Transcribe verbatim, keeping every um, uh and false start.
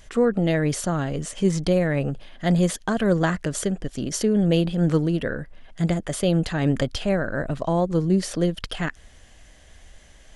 extraordinary size, his daring, and his utter lack of sympathy soon made him the leader, and at the same time the terror of all the loose-lived cats.